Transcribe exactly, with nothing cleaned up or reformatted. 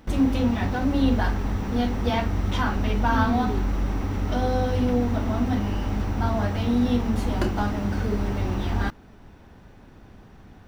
จริงๆอ่ะก็มีแบบแยบๆถามไปบ้างว่าเอออยู่แบบว่าเหมือนเราได้ยินเสียงตอนกลางคืนอย่างเงี้ย